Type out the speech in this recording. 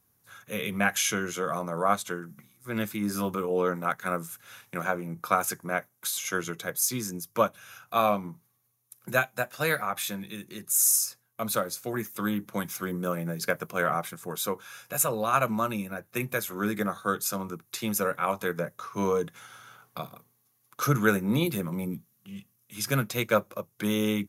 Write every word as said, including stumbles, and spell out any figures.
a Max Scherzer on their roster, even if he's a little bit older and not kind of, you know, having classic Max Scherzer type seasons. But um, that that player option, it, it's I'm sorry, it's forty-three point three million dollars that he's got the player option for. So that's a lot of money, and I think that's really going to hurt some of the teams that are out there that could uh, could really need him. I mean, he's going to take up a big